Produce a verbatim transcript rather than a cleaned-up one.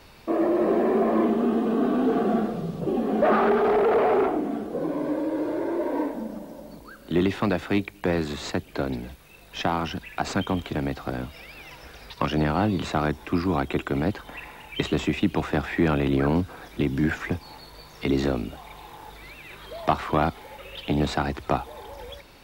L'éléphant d'Afrique pèse sept tonnes, charge à cinquante kilomètres heure. En général, il s'arrête toujours à quelques mètres et cela suffit pour faire fuir les lions, les buffles et les hommes. Parfois, il ne s'arrête pas.